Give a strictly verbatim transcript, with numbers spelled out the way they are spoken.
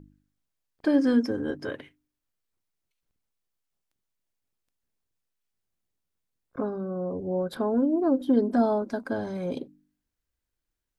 对对对对对，嗯，我从幼稚园到大概